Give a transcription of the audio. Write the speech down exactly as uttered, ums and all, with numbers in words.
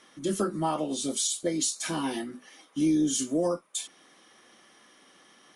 Different models of space-time use warped